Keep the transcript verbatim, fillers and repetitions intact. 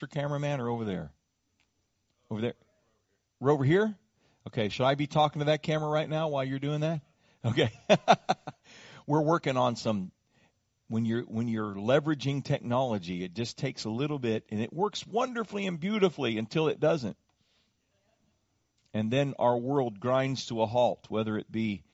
cameraman or over there? Over there? We're over here? Okay, should I be talking to that camera right now while you're doing that? Okay. We're working on some, when you're when you're leveraging technology, it just takes a little bit, and it works wonderfully and beautifully until it doesn't. And then our world grinds to a halt, whether it be